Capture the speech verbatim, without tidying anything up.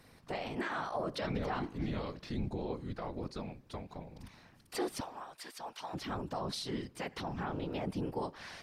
对，那我觉得比较你有听过遇到过这种状况吗？这种哦，这种通常都是在同行里面听过